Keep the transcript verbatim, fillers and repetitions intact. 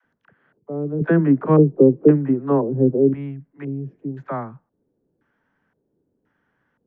I understand because the film did not have any mainstream star.